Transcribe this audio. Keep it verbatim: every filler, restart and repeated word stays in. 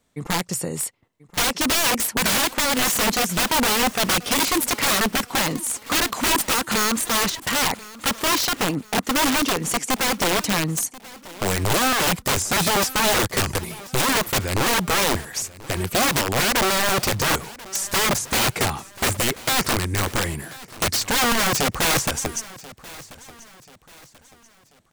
practices. Pack your bags with high-quality essentials you'll be wearing for vacations to come with Quince. Go to quince.com slash pack for free shipping and three hundred sixty-five day returns. When you make decisions for your company, you look for the no-brainers. And if you have a lot of knowing to do, Stamps dot com is the ultimate no-brainer. It streamlines your processes.